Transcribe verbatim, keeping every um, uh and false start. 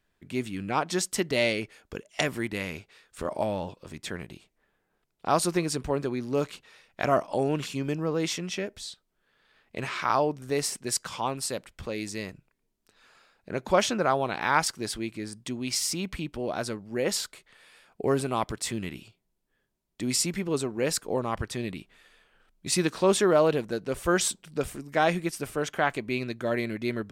forgive you, not just today, but every day for all of eternity. I also think it's important that we look at our own human relationships and how this, this concept plays in. And a question that I want to ask this week is, do we see people as a risk or as an opportunity? Do we see people as a risk or an opportunity? You see, the closer relative, the, the first, the, the guy who gets the first crack at being the guardian redeemer,